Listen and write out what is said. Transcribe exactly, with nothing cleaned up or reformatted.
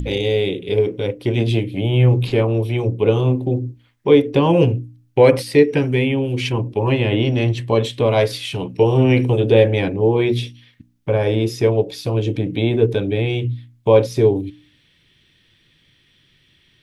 é, é aquele de vinho que é um vinho branco, ou então pode ser também um champanhe aí, né? A gente pode estourar esse champanhe quando der meia-noite, para ir ser uma opção de bebida também. Pode ser o